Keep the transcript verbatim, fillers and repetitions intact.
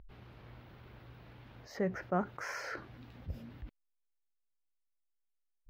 Six bucks.